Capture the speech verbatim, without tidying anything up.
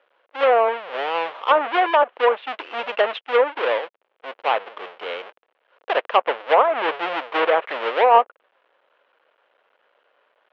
No, no, I will not force you to eat against your will, replied the good dame, but a cup of wine will do you good after your walk.